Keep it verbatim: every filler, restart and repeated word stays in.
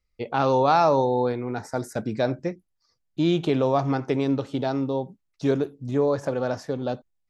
eh, adobado en una salsa picante y que lo vas manteniendo girando. Yo, yo esa preparación la